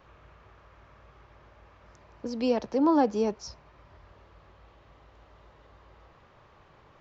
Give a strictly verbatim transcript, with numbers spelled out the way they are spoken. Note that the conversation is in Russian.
сбер ты молодец